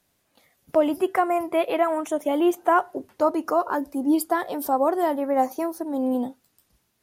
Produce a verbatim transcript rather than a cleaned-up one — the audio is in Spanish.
Políticamente era un socialista utópico activista en favor de la liberación femenina.